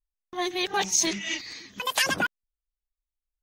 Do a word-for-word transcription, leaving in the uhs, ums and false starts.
My favorite.